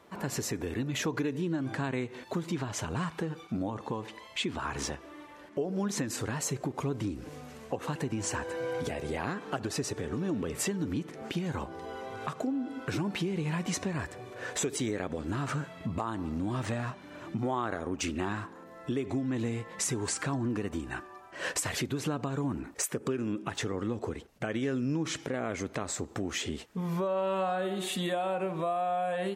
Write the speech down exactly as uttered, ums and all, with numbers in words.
Gata să se dărâme și o grădină în care cultiva salată, morcovi și varză. Omul se însurase cu Clodin, o fată din sat, iar ea adusese pe lume un băiețel numit Pierrot. Acum Jean-Pierre era disperat. Soția era bolnavă, bani nu avea, moara ruginea, legumele se uscau în grădină. S-ar fi dus la baron, stăpânul acelor locuri, dar el nu-și prea ajuta supușii. Vai și iar vai,